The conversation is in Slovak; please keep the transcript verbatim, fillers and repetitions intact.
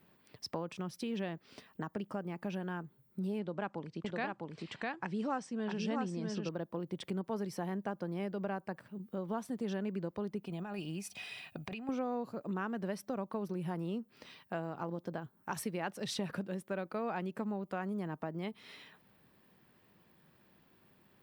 spoločnosti, že napríklad nejaká žena nie je dobrá politička, dobrá politička a vyhlásime, a že vyhlásime, ženy nie sú že... dobré političky. No pozri sa, hentá to nie je dobrá, tak vlastne tie ženy by do politiky nemali ísť. Pri mužoch máme dvesto rokov zlyhaní, alebo teda asi viac ešte ako dvesto rokov a nikomu to ani nenapadne.